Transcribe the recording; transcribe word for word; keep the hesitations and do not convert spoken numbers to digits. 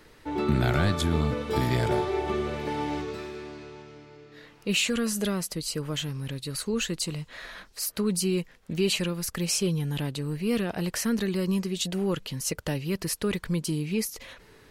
На радио «Вера». Еще раз здравствуйте, уважаемые радиослушатели. В студии «Вечера воскресенья» на радио «Вера» Александр Леонидович Дворкин, сектовед, историк-медиевист,